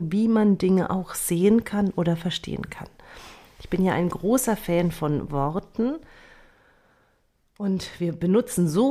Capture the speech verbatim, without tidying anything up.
wie man Dinge auch sehen kann oder verstehen kann. Ich bin ja ein großer Fan von Worten und wir benutzen so